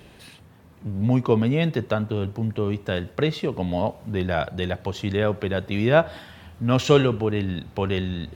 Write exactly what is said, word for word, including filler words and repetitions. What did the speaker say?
muy conveniente, tanto desde el punto de vista del precio como de la, de la posibilidad de operatividad, no solo por el, por el